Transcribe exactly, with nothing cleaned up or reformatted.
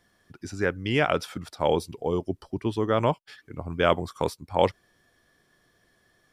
ist es ja mehr als fünftausend Euro brutto sogar noch. Wir haben noch einen Werbungskostenpausch.